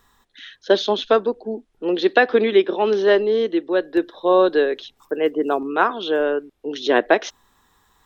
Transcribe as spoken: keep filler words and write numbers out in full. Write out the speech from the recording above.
Ça change pas beaucoup. Donc j'ai pas connu les grandes années des boîtes de prod, heu, qui prenaient d'énormes marges, heu, donc je dirais pas que